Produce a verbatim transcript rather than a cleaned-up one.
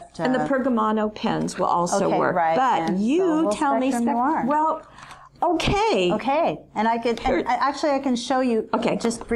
Uh, and the Pergamano pens will also okay, work. Right. But and you so tell me, well, okay. Okay. And I could, and actually I can show you okay. just